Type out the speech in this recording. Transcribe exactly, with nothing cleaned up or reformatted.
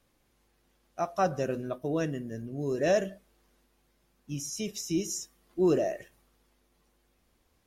Aqader n leqwanen n wurar yessifsis urar.